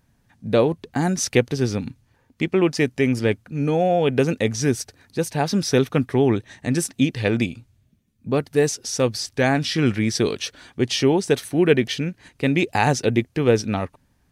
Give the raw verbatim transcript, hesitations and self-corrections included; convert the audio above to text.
doubt and skepticism. People would say things like, no, it doesn't exist. Just have some self-control and just eat healthy. But there's substantial research which shows that food addiction can be as addictive as narcotics.